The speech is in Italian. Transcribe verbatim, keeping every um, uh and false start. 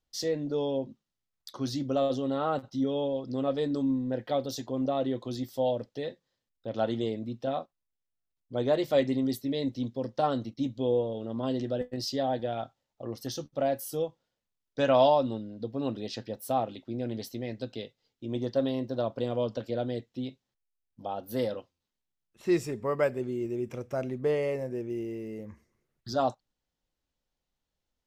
essendo così blasonati o non avendo un mercato secondario così forte per la rivendita, magari fai degli investimenti importanti tipo una maglia di Balenciaga allo stesso prezzo, però non, dopo non riesci a piazzarli, quindi è un investimento che immediatamente dalla prima volta che la metti va a zero. Sì, sì, poi beh, devi, devi trattarli bene, devi... Esatto.